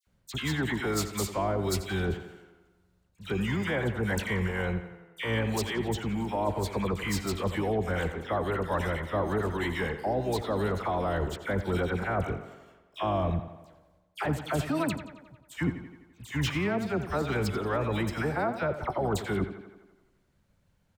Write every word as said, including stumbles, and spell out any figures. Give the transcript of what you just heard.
Easier because Masai was the, the new management that came in and was able to move off of some of the pieces of the old management, got rid of Bargnani, got rid of Rudy Gay, almost got rid of Kyle Lowry, which thankfully that didn't happen. Um, I, I feel like, do, do G Ms and presidents around the league, do they have that power to